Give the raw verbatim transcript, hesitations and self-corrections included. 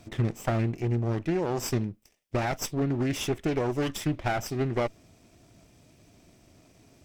couldn't find any more deals, and that's when we shifted over to passive investing.